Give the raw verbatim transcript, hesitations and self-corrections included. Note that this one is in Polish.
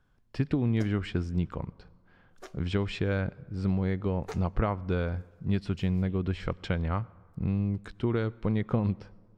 Tytuł nie wziął się znikąd. Wziął się z mojego naprawdę niecodziennego doświadczenia, które poniekąd